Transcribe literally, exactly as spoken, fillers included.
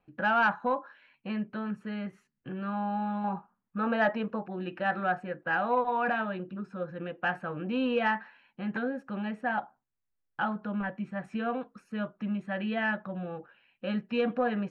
trabajo, entonces no, no me da tiempo publicarlo a cierta hora o incluso se me pasa un día. Entonces con esa automatización se optimizaría como el tiempo de mis